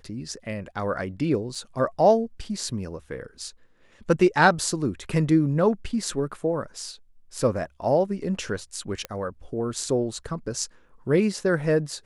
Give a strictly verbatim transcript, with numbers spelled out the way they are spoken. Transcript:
and our ideals are all piecemeal affairs, but the Absolute can do no piecework for us, so that all the interests which our poor souls compass raise their heads